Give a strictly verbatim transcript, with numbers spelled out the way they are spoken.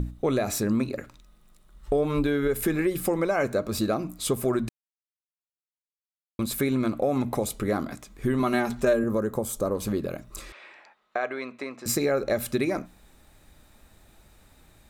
och läser mer. Om du fyller i formuläret där på sidan så får du filmen om kostprogrammet. Hur man äter, vad det kostar och så vidare. Är du inte intresserad efter det